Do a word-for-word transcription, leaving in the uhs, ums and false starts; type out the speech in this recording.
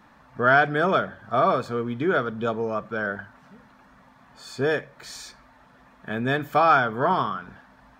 Brad Miller. Oh, so we do have a double up there. Six. And then five, Ron.